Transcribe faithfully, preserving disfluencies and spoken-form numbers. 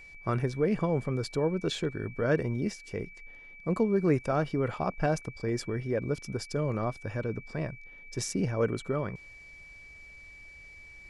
On his way home from the store with the sugar, bread, and yeast cake, Uncle Wiggily thought he would hop past the place where he had lifted the stone off the head of the plant to see how it was growing.